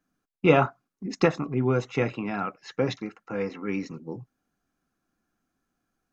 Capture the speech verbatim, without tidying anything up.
Yeah, it's definitely worth checking out, especially if the pay is reasonable.